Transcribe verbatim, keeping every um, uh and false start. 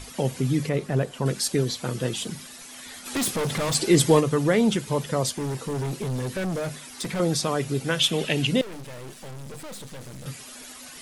of the U K Electronic Skills Foundation. This podcast is one of a range of podcasts we're recording in November to coincide with National Engineering Day on the first of November.